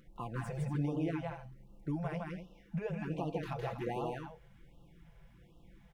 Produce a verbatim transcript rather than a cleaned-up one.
อ่านหนังสือพิมพ์วันนี้หรือยังรู้ไหมเรื่องหนังกลายเป็นข่าวใหญ่ไปแล้ว